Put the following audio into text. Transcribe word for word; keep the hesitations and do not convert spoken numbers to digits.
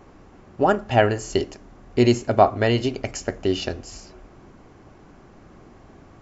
One parent said, "It is about managing expectations."